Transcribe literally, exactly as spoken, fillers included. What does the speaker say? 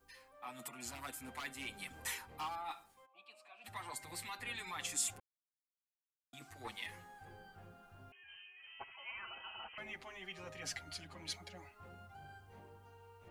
натурализовать в нападении. А, Никит, скажите, пожалуйста, вы смотрели матч с Японией? Япония видел отрезками, целиком не смотрел.